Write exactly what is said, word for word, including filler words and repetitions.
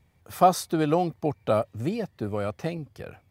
Fast du är långt borta vet du vad jag tänker.